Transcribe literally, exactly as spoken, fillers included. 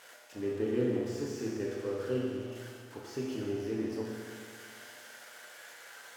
Les délais n'ont cessé d'être réduits pour sécuriser les eaux.